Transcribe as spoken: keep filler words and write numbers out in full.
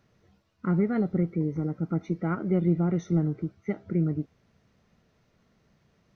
Aveva la pretesa, la capacità di arrivare sulla notizia prima di